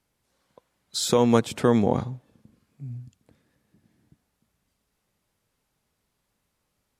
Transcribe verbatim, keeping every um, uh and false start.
so much turmoil.